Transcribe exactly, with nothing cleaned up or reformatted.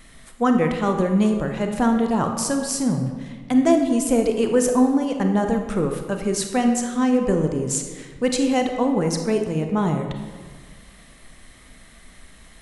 wondered how their neighbor had found it out so soon, and then he said it was only another proof of his friend's high abilities, which he had always greatly admired.